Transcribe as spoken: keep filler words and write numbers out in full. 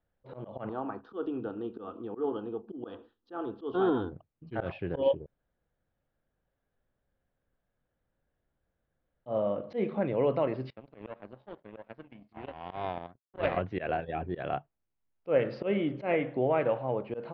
汤的话，你要买特定的那个牛肉的那个部位，这样你做出来嗯，是的，是的，是的。呃，这一块牛肉到底是前腿肉还是后腿肉还是里脊肉？哦，了对解了，了解了。对，所以在国外的话，我觉得他